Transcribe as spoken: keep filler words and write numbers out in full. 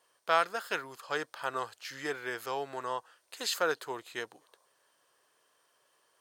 بردخ رودهای پناهجویی رضا و مونا کشور ترکیه بود.